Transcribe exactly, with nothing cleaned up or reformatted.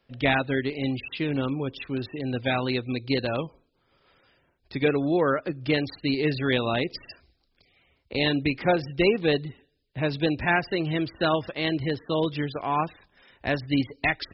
gathered in Shunem, which was in the valley of Megiddo, to go to war against the Israelites. And because David has been passing himself and his soldiers off as these